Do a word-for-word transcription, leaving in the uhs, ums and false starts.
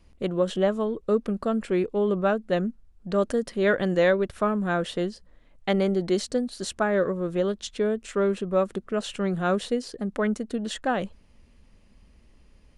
It was level, open country all about them, dotted here and there with farmhouses, and in the distance the spire of a village church rose above the clustering houses and pointed to the sky.